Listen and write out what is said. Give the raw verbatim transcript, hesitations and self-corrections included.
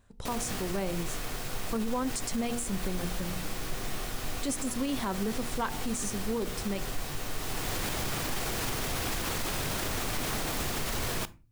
possible ways, for he wanted to make something with them, just as we have little flat pieces of wood to make